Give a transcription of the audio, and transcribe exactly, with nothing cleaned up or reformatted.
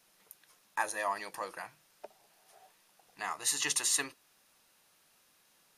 as they are in your program. Now, this is just a simple